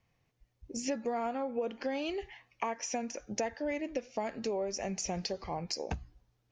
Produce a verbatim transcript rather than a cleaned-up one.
Zebrano woodgrain accents decorated the front doors and center console.